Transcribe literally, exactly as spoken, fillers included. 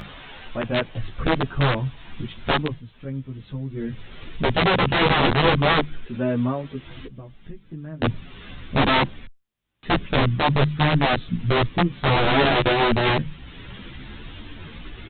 like that esprit de corps, which doubles the strength of the soldier. They together gave a whole boat to the amount of about fifty men. About fifty double soldiers, they think so, yeah, they were there.